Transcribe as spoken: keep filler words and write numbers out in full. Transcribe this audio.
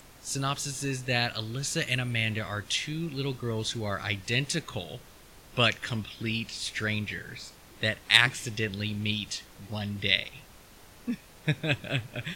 Synopsis is that Alyssa and Amanda are two little girls who are identical but complete strangers that accidentally meet one day.